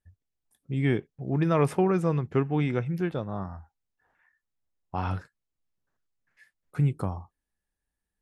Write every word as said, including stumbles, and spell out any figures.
이게 우리나라 서울에서는 별 보기가 힘들잖아. 아, 그니까.